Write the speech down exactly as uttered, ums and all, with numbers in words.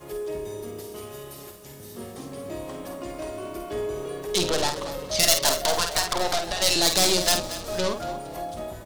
Y pues las condiciones tampoco están como para andar en la calle tan pro.